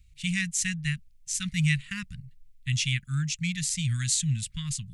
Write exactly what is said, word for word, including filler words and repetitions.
She had said that something had happened, and she had urged me to see her as soon as possible.